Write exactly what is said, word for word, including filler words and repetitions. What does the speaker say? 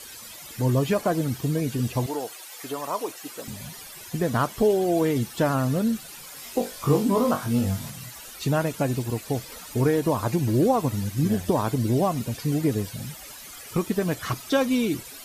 뭐 러시아까지는 분명히 지금 적으로 규정을 하고 있기 때문에. 근데 나토의 입장은 꼭 그런 거는 아니에요. 지난해까지도 그렇고 올해도 아주 모호하거든요. 미국도 네. 아주 모호합니다. 중국에 대해서는. 그렇기 때문에 갑자기